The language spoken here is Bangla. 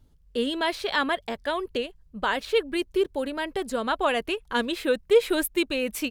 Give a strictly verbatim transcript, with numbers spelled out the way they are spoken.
এই মাসে আমার অ্যাকাউন্টে বার্ষিক বৃত্তির পরিমাণটা জমা পড়াতে আমি সত্যিই স্বস্তি পেয়েছি।